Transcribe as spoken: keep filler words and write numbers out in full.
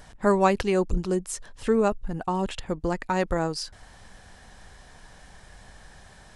Her widely opened lids threw up and arched her black eyebrows.